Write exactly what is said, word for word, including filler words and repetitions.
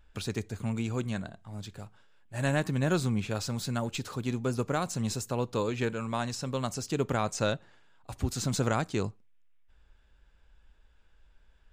prostě těch technologií hodně ne. A on říká, ne, ne, ne, ty mi nerozumíš, já se musím naučit chodit vůbec do práce. Mně se stalo to, že normálně jsem byl na cestě do práce a v půlce jsem se vrátil.